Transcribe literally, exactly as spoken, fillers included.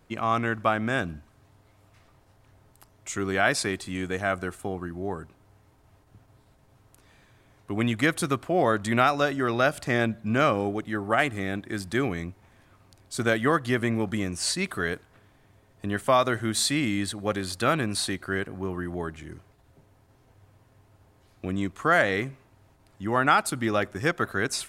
be honored by men. Truly I say to you, they have their full reward. But when you give to the poor, do not let your left hand know what your right hand is doing, so that your giving will be in secret, and your Father who sees what is done in secret will reward you. When you pray, you are not to be like the hypocrites,